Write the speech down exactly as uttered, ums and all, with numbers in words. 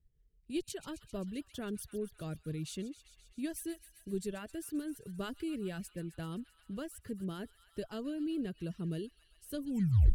یہِ چھِ اکھ پبلک ٹرانسپورٹ کارپوریشن یۄسہٕ گجراتس منٛز باقٕے ریاستن تام بس خدمات تہٕ عوٲمی نقل و حمل سہوٗلتہٕ